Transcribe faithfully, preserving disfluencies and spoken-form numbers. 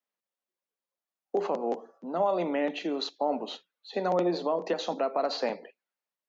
Por favor, não alimente os pombos, senão eles vão te assombrar para sempre.